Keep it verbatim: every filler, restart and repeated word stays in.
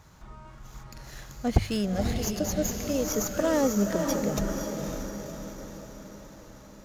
афина христос воскресе с праздником тебя